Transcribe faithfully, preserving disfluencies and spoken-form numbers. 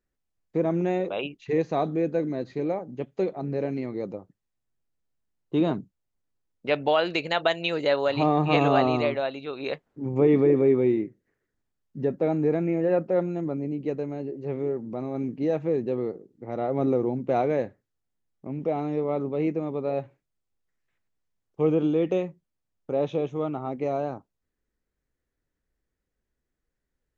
फिर हमने भाई। छह सात बजे तक मैच खेला जब तक अंधेरा नहीं हो गया था। ठीक है। जब बॉल दिखना बंद नहीं हो जाए, वो वाली हाँ हाँ येलो वाली रेड हाँ, वाली जो भी है। वही वही वही वही। जब तक अंधेरा नहीं हो जाए जब तक हमने बंद ही नहीं किया था मैच। जब बंद बंद किया, फिर जब घर आ मतलब रूम पे आ गए, रूम पे आने के बाद वही तुम्हें पता है, थोड़ी देर लेटे, फ्रेश व्रेश हुआ, नहा के आया,